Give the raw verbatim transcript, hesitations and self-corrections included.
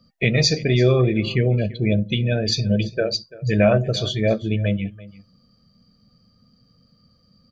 En ese período dirigió una estudiantina de señoritas de la alta sociedad limeña.